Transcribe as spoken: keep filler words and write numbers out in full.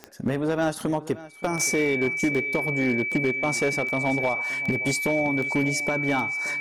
Mais vous avez un instrument qui est pincé, le tube est tordu, le tube est pincé à certains endroits, les pistons ne coulissent pas bien.